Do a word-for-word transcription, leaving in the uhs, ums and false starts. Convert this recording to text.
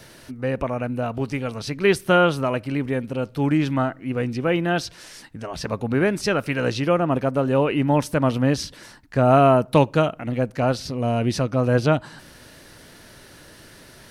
Bé, parlarem de botigues de ciclistes, de l'equilibri entre turisme i veïns i veïnes, i de la seva convivència, de Fira de Girona, Mercat del Lleó i molts temes més que toca, en aquest cas, la vicealcaldessa